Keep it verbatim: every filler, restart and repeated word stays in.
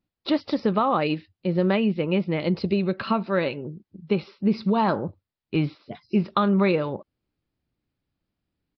just to survive is amazing, isn't it? And to be recovering this this well is yes. is unreal.